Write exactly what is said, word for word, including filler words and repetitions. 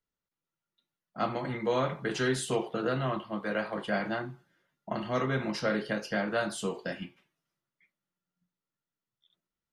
اما این بار به جای سوق دادن آنها به رها کردن، آنها را به مشارکت کردن سوق دهیم.